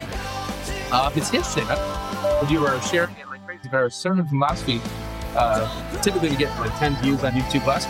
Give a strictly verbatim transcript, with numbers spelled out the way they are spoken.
Uh, it's interesting. When you were sharing it like crazy, if I was serving from last week, uh, typically we get like ten views on YouTube last